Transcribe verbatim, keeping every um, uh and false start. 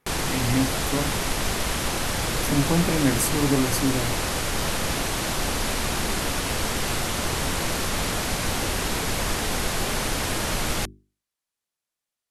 en México, se encuentra en el sur de la ciudad.